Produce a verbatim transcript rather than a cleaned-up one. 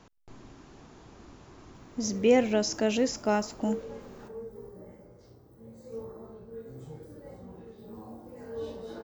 сбер расскажи сказку